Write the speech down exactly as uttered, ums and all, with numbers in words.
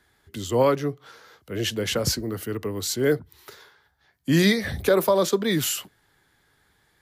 episódio, para a gente deixar segunda-feira para você. E quero falar sobre isso.